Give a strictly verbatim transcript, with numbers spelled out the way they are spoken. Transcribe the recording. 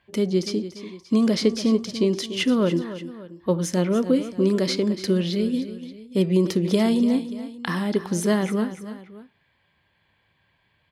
tegyeki ningashi ekindi kintu kyona obuzarwa bwe ningashi emiturire ye ebintu byaine ahari kuzaarwa